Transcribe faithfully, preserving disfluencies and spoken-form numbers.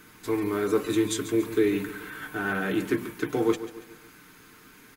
Są za tydzień trzy punkty i, i typ, typowość